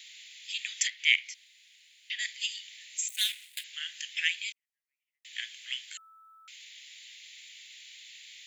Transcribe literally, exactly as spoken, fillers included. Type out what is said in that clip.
He noted that, currently, some among the pioneer are no longer.